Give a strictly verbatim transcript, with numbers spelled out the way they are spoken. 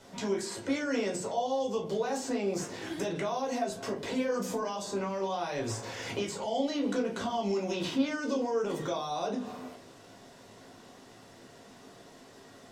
to experience all the blessings that God has prepared for us in our lives. It's only going to come when we hear the Word of God